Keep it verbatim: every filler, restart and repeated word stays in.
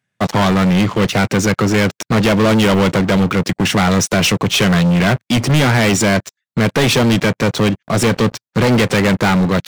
hallani, hogy hát ezek azért nagyjából annyira voltak demokratikus választások, hogy semennyire. Itt mi a helyzet? Mert te is említetted, hogy azért ott rengetegen támogatják